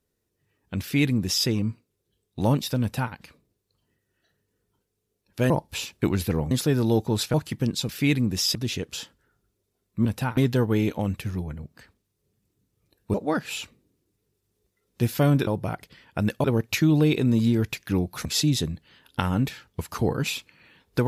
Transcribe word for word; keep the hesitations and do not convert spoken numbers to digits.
and fearing the same, launched an attack. Props, it was the wrong. Eventually the locals, occupants of fearing the same of the ships, attack made their way onto Roanoke. What worse? They found it all back, and they were too late in the year to grow crop season, and, of course, there